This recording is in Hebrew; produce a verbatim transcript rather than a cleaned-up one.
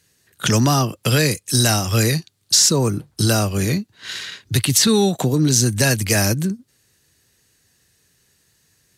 כלומר, רה, לה, רה, סול, לה, רה. בקיצור, קוראים לזה דד גד.